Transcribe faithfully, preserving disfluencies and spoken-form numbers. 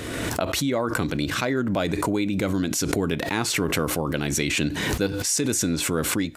A P R company hired by the Kuwaiti government-supported AstroTurf organization, the Citizens for a Free